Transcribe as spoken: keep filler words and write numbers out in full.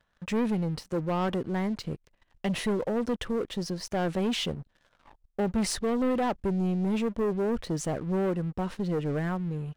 driven into the wild Atlantic and feel all the tortures of starvation, or be swallowed up in the immeasurable waters that roared and buffeted around me.